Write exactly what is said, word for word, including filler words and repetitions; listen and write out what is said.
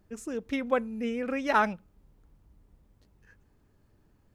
หนังสือพิมพ์วันนี้หรือยัง